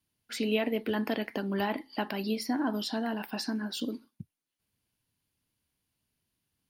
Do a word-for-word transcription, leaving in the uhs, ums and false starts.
Auxiliar de planta rectangular, la pallissa adossada a la façana sud.